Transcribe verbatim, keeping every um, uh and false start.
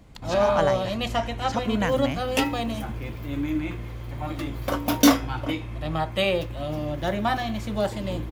ชอบอะไรอ่ะini sakit apa ini urut apa ini sakit ini nih rematik rematik oh dari mana ini si bos ini